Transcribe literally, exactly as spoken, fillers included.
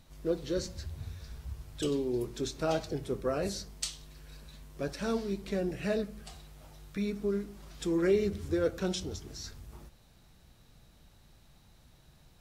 not just to, to start enterprise, but how we can help people to raise their consciousness.